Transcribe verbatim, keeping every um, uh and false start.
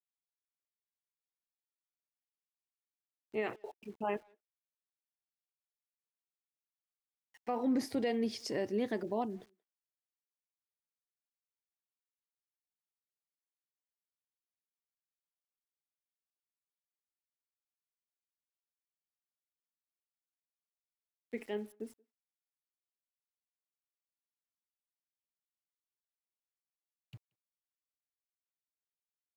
Ja, auf jeden Fall. Warum bist du denn nicht, äh, Lehrer geworden? Begrenzt ist.